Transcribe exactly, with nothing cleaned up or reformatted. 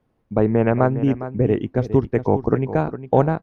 Baimena eman dit bere ikasturteko kronika ona